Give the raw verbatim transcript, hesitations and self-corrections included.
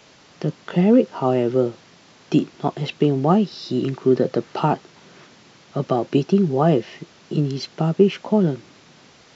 the cleric however did not explain why he included the part about beating wife in his published column